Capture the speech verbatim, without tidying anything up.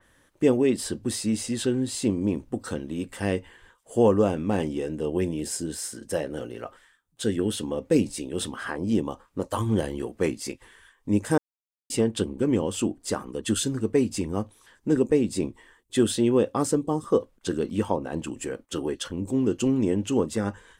便为此不惜牺牲性命，不肯离开霍乱蔓延的威尼斯，死在那里了。这有什么背景，有什么含义吗？那当然有背景。你看以前整个描述讲的就是那个背景啊，那个背景就是因为阿森巴赫这个一号男主角，这位成功的中年作家